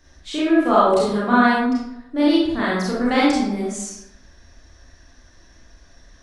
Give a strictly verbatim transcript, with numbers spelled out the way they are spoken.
She revolved in her mind many plans for preventing this.